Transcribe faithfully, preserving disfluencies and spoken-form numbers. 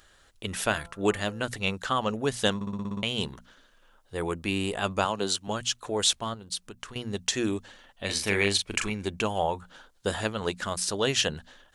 in fact, would have nothing in common with them. Name. There would be about as much correspondence between the two as there is between the dog, the heavenly constellation,